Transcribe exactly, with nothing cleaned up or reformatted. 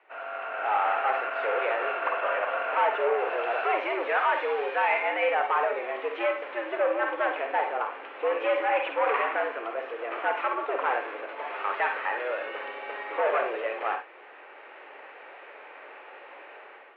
二十九点五左右，二九五是不是？所以前你觉得二九五在 N A 的八六里面就接，就是这个应该不算全赛车了，就是接成 H 波里面算是什么个时间？算差不多最快了，是不是？好像还没有人后半时间快。